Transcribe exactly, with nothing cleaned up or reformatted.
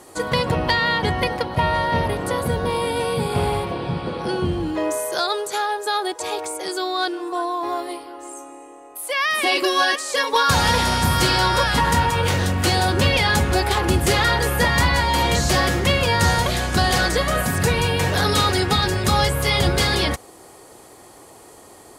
Think about it, think about it, doesn't it? Mm, sometimes all it takes is one voice. Take what you want, steal my pride, fill me up or cut me down to size. Shut me out, but I'll just scream. I'm only one voice in a million.